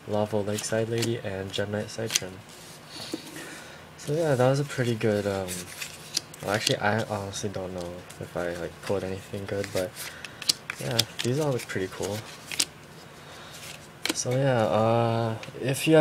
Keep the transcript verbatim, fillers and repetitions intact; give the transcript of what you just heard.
Lava Lakeside Lady, and Gem Knight Citron. So yeah, that was a pretty good, um, well actually I honestly don't know if I like pulled anything good, but yeah, these all look pretty cool. So yeah, uh, if you